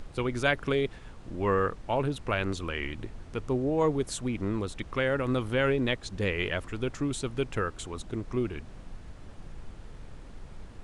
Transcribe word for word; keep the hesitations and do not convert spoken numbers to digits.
So exactly were all his plans laid that the war with Sweden was declared on the very next day after the truce of the Turks was concluded.